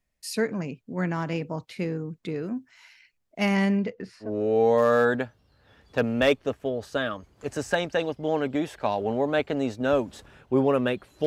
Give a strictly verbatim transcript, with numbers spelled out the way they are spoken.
certainly were not able to do. And word to make the full sound. It's the same thing with blowing a goose call. When we're making these notes, we want to make full